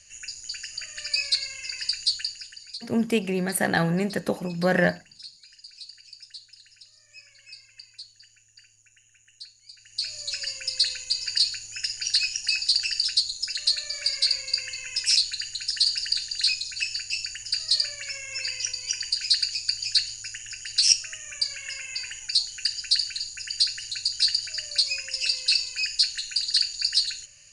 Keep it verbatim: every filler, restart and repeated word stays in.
تقوم تجري مثلا او ان انت تخرج بره.